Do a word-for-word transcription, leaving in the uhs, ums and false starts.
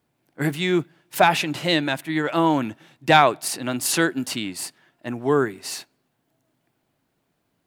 Or have you fashioned him after your own doubts and uncertainties and worries?